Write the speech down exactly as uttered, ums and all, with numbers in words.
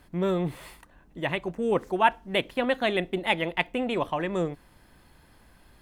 มึงอย่าให้กูพูดกูว่าเด็กที่ยังไม่เคยเรียนปริ้นแอคยัง acting ดีกว่าเขาเลยมึง